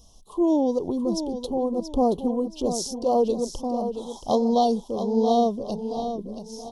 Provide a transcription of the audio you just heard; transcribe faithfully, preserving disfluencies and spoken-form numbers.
Cruel that we must be torn apart who were just starting upon a life of love and happiness.